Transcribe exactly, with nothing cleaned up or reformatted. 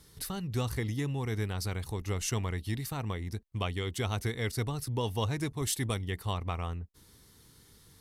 لطفاً داخلی مورد نظر خود را شماره گیری فرمایید و یا جهت ارتباط با واحد پشتیبانی کاربران